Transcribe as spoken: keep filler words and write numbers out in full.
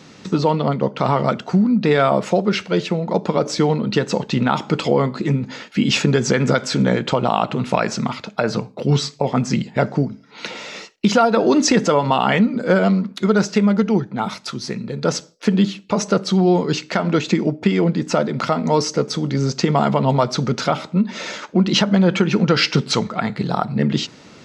insbesondere an Doktor Harald Kuhn, der Vorbesprechung, Operation und jetzt auch die Nachbetreuung in, wie ich finde, sensationell toller Art und Weise macht. Also Gruß auch an Sie, Herr Kuhn. Ich lade uns jetzt aber mal ein, ähm, über das Thema Geduld nachzusinnen. Denn das, finde ich, passt dazu. Ich kam durch die O P und die Zeit im Krankenhaus dazu, dieses Thema einfach noch mal zu betrachten. Und ich habe mir natürlich Unterstützung eingeladen, nämlich